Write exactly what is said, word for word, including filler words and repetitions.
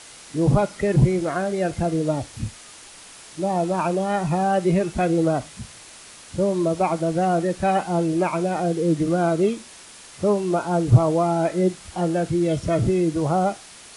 يفكر في معاني الكلمات، ما معنى هذه الكلمات، ثم بعد ذلك المعنى الإجمالي، ثم الفوائد التي يستفيدها